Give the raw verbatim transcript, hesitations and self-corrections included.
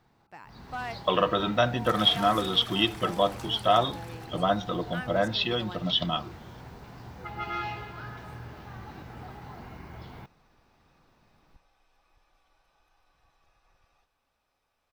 El representant internacional és escollit per vot postal abans de la conferència internacional.